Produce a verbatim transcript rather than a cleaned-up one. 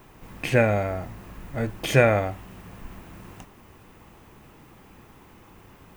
자, 아, 자.